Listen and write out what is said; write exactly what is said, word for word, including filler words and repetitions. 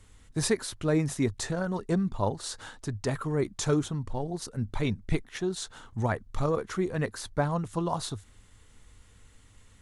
This explains the eternal impulse to decorate totem poles and paint pictures, write poetry and expound philosophy.